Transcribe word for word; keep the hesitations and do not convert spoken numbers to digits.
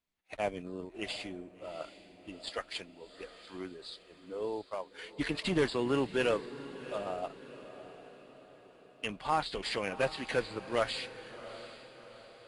having a little issue, uh, the instruction will get through this with no problem. You can see there's a little bit of uh, impasto showing up. That's because the brush